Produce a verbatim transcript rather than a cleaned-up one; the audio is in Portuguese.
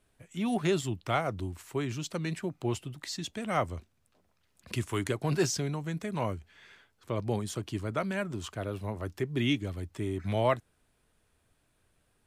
E o resultado foi justamente o oposto do que se esperava, que foi o que aconteceu em noventa e nove. Você fala, bom, isso aqui vai dar merda, os caras vão vai ter briga, vai ter morte.